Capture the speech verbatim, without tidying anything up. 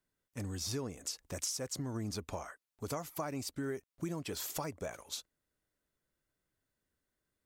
and resilience that sets Marines apart. With our fighting spirit, we don't just fight battles.